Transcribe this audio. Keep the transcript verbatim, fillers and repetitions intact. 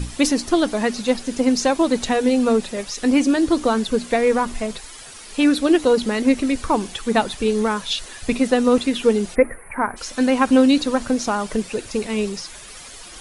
Missus Tulliver had suggested to him several determining motives, and his mental glance was very rapid. He was one of those men who can be prompt without being rash, because their motives run in fixed tracks and they have no need to reconcile conflicting aims.